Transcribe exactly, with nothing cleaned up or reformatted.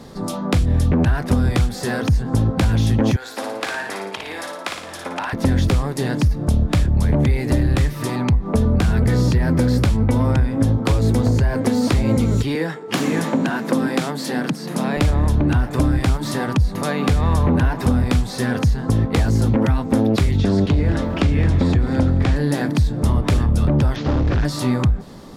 На твоем сердце наши чувства далеки от тех, что в детстве мы видели фильмы на кассетах с тобой. Космос — это синяки. На твоем сердце, твоем, на твоем сердце, твоем, на твоем сердце я собрал практически всю их коллекцию. Но то, но то, что красиво,